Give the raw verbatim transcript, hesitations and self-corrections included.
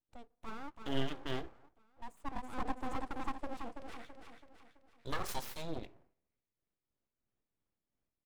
Uhum. Nossa, sim.